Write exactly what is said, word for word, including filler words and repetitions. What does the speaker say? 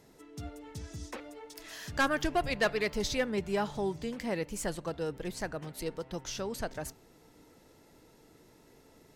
გამარჯობა, პირდაპირ ეთერშია Media Holding, ერეთის საზოგადოებრივ საგამოძიებო talk show სატრანსპორტო